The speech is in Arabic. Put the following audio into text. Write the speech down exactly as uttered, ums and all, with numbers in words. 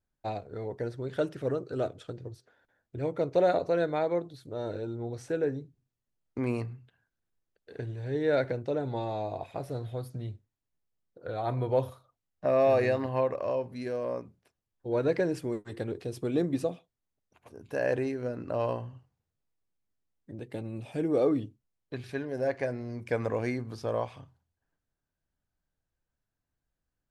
آه، هو كان اسمه ايه، خالتي فرنسا، لا مش خالتي فرنسا، اللي هو كان طالع طالع معاه برضو، اسمها الممثلة دي، مين؟ اللي هي كان طالع مع حسن حسني، آه، عم بخ. اه يا كان نهار ابيض. هو ده كان اسمه ايه، كان كان اسمه الليمبي صح؟ تقريبا اه. ده كان حلو قوي. الفيلم ده كان كان رهيب بصراحة.